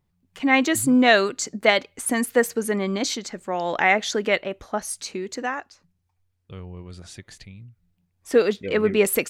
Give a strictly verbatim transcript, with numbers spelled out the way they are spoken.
Can I just note that since this was an initiative roll, I actually get a plus two to that? So it was a sixteen? So it, was, yeah, it would we, be a sixteen.